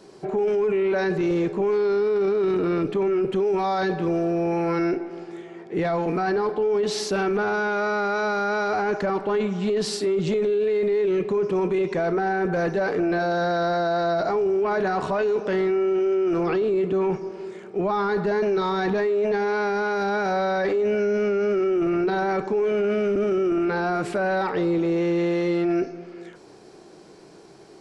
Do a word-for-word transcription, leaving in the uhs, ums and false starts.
الذي كنتم توعدون يوم نطوي السماء كطي السجل للكتب كما بدأنا أول خلق نعيده وعدا علينا إنا كنا فاعلين.